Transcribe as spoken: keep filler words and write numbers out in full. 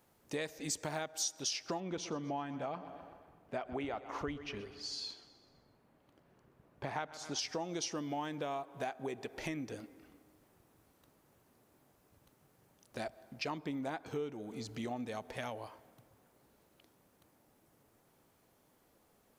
Death is perhaps the strongest reminder that we are creatures. Perhaps the strongest reminder that we're dependent. That jumping that hurdle is beyond our power.